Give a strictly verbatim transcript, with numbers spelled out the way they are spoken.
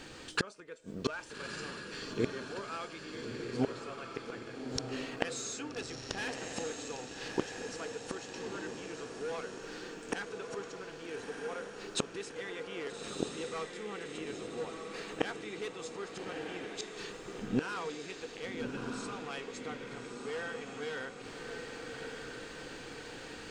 constantly gets blasted by sunlight. You get more algae here, more sunlight, things like that. As soon as you pass the photic zone, which is like the first two hundred meters of water, after the first two hundred meters of water, so this area here will be about two hundred meters of water. After you hit those first two hundred meters, now you hit the area that the sunlight will start becoming rarer and rarer.